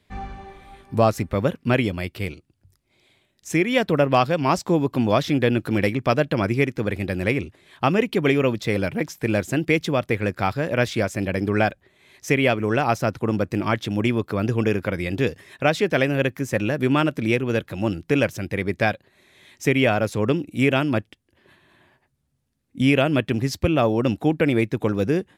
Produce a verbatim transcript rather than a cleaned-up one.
வாசிப்பவர் Maria Michael. Syria தொடர்பாக மாஸ்கோவுக்கும் வாஷிங்டனுக்கும் இடையில் பதட்டம் அதிகரித்து வருகின்ற நிலையில் அமெரிக்க வெளியுறவுச் செயலர் ரெக்ஸ் தில்லர்சன் பேச்சுவார்த்தைகளுக்காக ரஷ்யா சென்றடைந்துள்ளார். சிரியாவில் உள்ள ஆசாத் குடும்பத்தின் ஆட்சி முடிவுக்கு வந்து கொண்டிருக்கிறது என்று ரஷ்ய தலைநகருக்கு செல்ல விமானத்தில் ஏறுவதற்கு முன் தில்லர்சன் தெரிவித்தார். சிரியா அரசோடும் ஈரான் மற்றும் ஈரான் மற்றும் ஹிஸ்புல்லாவோடும் கூட்டணி வைத்துக் கொள்வது